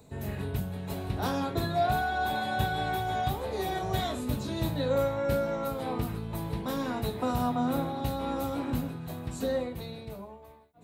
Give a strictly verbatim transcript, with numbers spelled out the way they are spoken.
I belong in West Virginia. Mighty mama, take me.